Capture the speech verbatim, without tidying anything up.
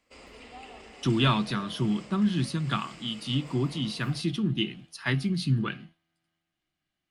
主要讲述当日香港以及国际详细重点财经新闻。